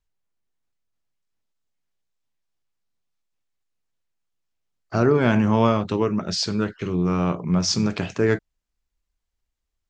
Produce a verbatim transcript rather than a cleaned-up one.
حلو، يعني هو يعتبر مقسم لك ال- مقسم لك احتياجك